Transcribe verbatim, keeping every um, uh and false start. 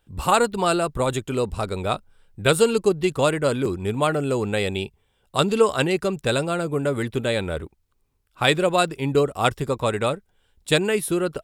భారత్ మాల ప్రాజెక్టులో భాగంగా డజన్ల కొద్దీ కారిడార్లు నిర్మాణంలో ఉన్నాయని, అందులో అనేకం తెలంగాణ గుండా వెళ్తున్నాయన్నారు. హైదరాబాద్ ఇండోర్ ఆర్థిక కారిడార్, చెన్నై సూరత్